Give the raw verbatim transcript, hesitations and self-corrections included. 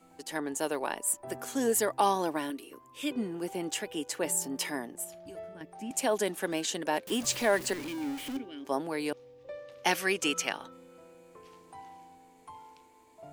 determines otherwise. The clues are all around you, hidden within tricky twists and turns. You'll collect detailed information about each character in your photo album where you'll every detail.